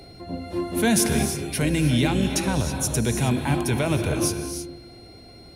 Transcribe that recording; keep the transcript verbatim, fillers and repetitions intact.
Firstly, training young talents to become app developers.